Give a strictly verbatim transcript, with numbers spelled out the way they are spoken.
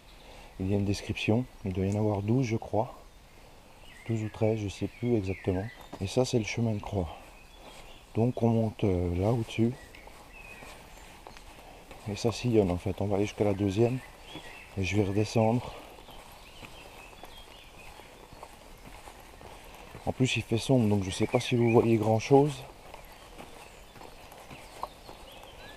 Il y a une description, il doit y en avoir douze je crois, douze ou treize, je sais plus exactement. Et ça c'est le chemin de croix. Donc on monte euh, là au-dessus. Et ça sillonne en fait, on va aller jusqu'à la deuxième. Et je vais redescendre. En plus il fait sombre, donc je sais pas si vous voyez grand chose.